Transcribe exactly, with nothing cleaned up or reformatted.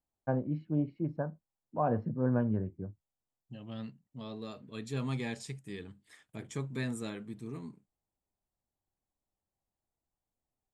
Yani iş ve işçiysen maalesef ölmen gerekiyor. Ya ben valla acı ama gerçek diyelim. Bak çok benzer bir durum.